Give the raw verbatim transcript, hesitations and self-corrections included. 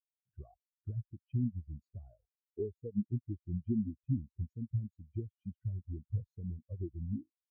drop, drastic changes in style, or a sudden interest in gym routine can sometimes suggest she's trying to impress someone other than you.